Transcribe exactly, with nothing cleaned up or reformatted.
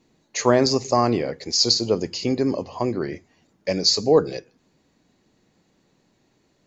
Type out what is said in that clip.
Transleithania consisted of the Kingdom of Hungary and its subordinate.